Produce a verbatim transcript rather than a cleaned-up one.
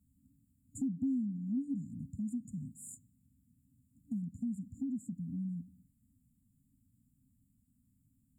To be rooted, present tense, and present participle only.